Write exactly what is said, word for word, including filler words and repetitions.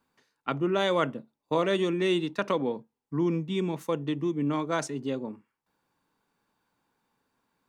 Abdoulaye Wade horejo leydi tatoɓo lundimo fodde duuɓi nogas e jeegom